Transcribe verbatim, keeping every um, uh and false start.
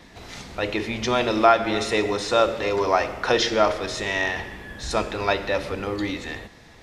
Like if you join the lobby and say what's up, they will like cut you out for saying something like that for no reason.